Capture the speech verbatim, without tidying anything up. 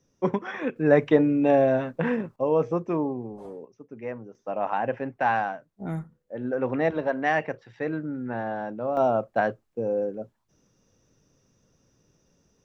لكن آه، هو صوته صوته جامد الصراحة. عارف انت اه. ال- الأغنية اللي غناها كانت في فيلم آه، اللي هو بتاعت آه،